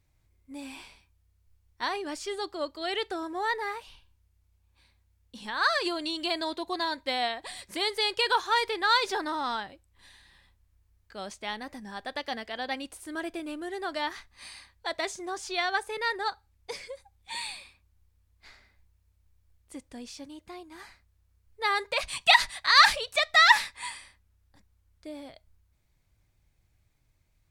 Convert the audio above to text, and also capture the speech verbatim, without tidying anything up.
ねえ、愛は種族を超えると思わない？いやーよ、人間の男なんて全然毛が生えてないじゃない。こうしてあなたの温かな体に包まれて眠るのが私の幸せなの。ずっと一緒にいたいななんて。きゃっ、あー言っちゃったって